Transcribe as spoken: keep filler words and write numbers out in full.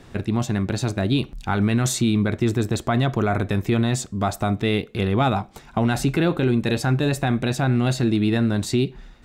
invertimos en empresas de allí. Al menos si invertís desde España, pues la retención es bastante elevada. Aún así, creo que lo interesante de esta empresa no es el dividendo en sí,